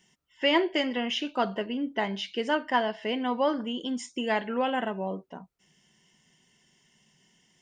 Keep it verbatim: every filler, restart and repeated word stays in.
Fer entendre a un xicot de vint anys què és el que ha de fer no vol dir instigar-lo a la revolta.